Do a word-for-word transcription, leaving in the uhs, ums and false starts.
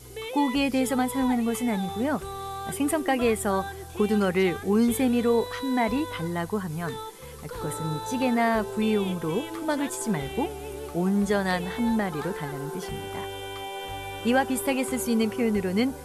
고기에 대해서만 사용하는 것은 아니고요. 생선 가게에서 고등어를 온세미로 한 마리 달라고 하면 그것은 찌개나 구이용으로 토막을 치지 말고 온전한 한 마리로 달라는 뜻입니다. 이와 비슷하게 쓸 수 있는 표현으로는